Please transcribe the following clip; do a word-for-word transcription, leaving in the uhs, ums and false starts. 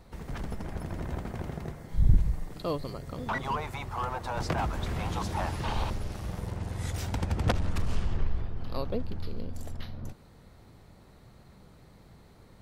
Oh, it's on my phone. U A V perimeter established. Angels ten. Oh, thank you, teammate.